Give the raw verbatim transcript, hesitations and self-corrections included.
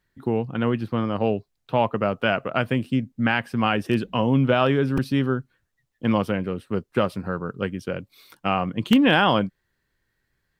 cool. I know we just went on the whole talk about that, but I think he'd maximize his own value as a receiver in Los Angeles with Justin Herbert, like you said. Um, and Keenan Allen,